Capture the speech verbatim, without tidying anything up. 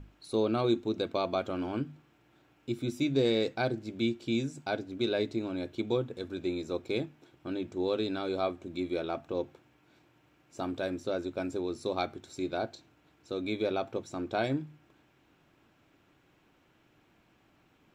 So now we put the power button on. If you see the R G B keys, R G B lighting on your keyboard, everything is okay. No need to worry. Now you have to give your laptop some time. So as you can see, I was so happy to see that. So give your laptop some time.